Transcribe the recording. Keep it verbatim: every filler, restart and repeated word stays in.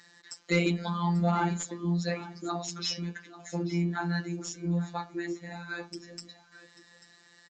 Der Innenraum war einzelloser innen ausgeschmückt, von denen allerdings nur Fragmente erhalten sind.